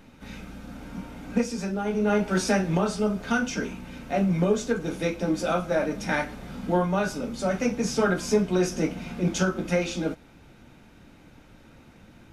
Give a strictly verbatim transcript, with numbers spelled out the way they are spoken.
This is a ninety-nine percent Muslim country, and most of the victims of that attack were Muslim. So I think this sort of simplistic interpretation of